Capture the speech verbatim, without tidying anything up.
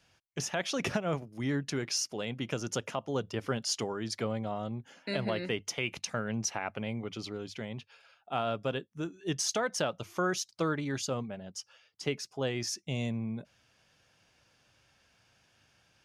It's actually kind of weird to explain because it's a couple of different stories going on mm-hmm. and like they take turns happening, which is really strange. Uh, but it the, it starts out, the first thirty or so minutes takes place in